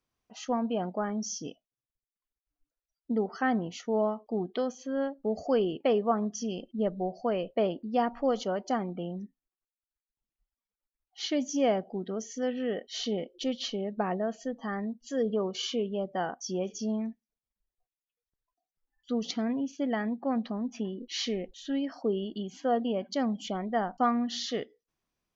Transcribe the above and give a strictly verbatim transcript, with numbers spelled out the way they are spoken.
双边关系。鲁汉尼说，古多斯不会被忘记，也不会被压迫者占领。世界古多斯日是支持巴勒斯坦自由事业的结晶。组成伊斯兰共同体是摧毁以色列政权的方式。